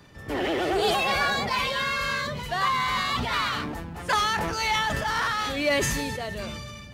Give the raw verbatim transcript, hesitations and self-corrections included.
バカ！昨夜さん！悔しいだろう。